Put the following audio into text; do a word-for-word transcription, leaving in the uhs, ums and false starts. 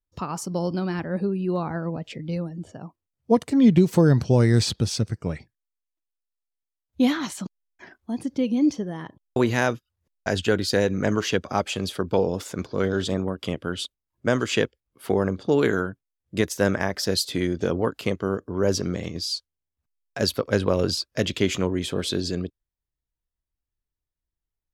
possible, no matter who you are or what you're doing. So, what can you do for employers specifically? Yeah, so let's dig into that. We have, as Jody said, membership options for both employers and work campers. Membership for an employer gets them access to the work camper resumes, as as well as educational resources and